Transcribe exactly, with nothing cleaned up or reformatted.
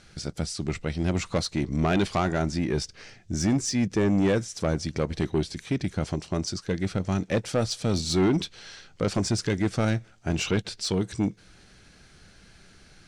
ist etwas zu besprechen. Herr Buschkowski, meine Frage an Sie ist, sind Sie denn jetzt, weil Sie, glaube ich, der größte Kritiker von Franziska Giffey waren, etwas versöhnt, weil Franziska Giffey einen Schritt zurück